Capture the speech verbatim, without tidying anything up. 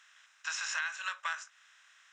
Entonces se hace una pasta